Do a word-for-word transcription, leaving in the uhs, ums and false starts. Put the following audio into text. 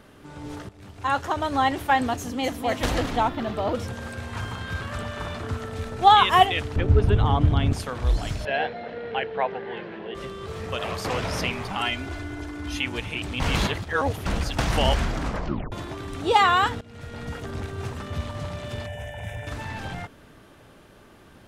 I'll come online and find Mux has made a fortress with dock and a boat. Well, if, I if it was an online server like that, I probably would. But also at the same time, she would hate me if Errol was involved. Yeah.